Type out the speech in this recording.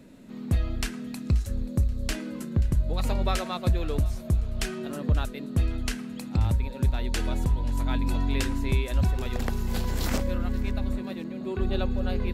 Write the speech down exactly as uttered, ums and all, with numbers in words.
Bukas ng umaga mga ka-Jologs, ano na po natin, uh, tingin ulit tayo bukas kung sakaling mag-clearing si, ano, si Mayon. Pero nakikita ko si Mayon, yung dulo niya lang po nakikita.